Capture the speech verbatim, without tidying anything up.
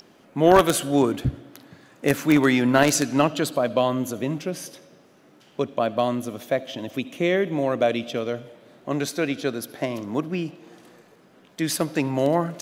More of us would if we were united not just by bonds of interest, but by bonds of affection. If we cared more about each other, understood each other's pain, would we do something more